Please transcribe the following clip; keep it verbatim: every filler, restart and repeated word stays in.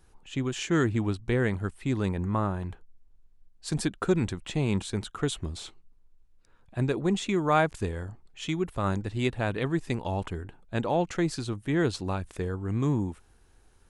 She was sure he was bearing her feeling in mind, since it couldn't have changed since Christmas, and that when she arrived there she would find that he had had everything altered and all traces of Vera's life there removed.